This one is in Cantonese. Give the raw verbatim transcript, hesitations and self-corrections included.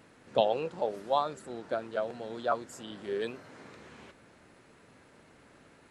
港島灣附近有無幼稚園？